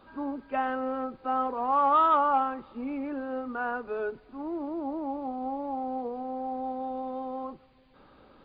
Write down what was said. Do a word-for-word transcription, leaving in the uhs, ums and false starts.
كالفراش المبثوث